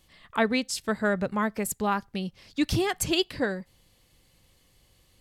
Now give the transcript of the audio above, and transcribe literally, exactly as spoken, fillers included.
I reached for her, but Marcus blocked me. You can't take her.